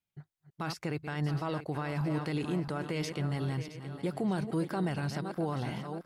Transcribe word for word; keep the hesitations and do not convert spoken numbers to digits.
Baskeripäinen valokuvaaja huuteli intoa teeskennellen ja kumartui kameransa puoleen.